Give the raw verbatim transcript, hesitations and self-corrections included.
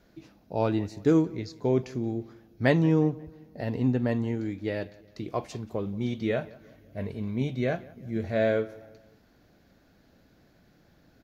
All you need to do is go to menu, and in the menu you get the option called media, and in media you have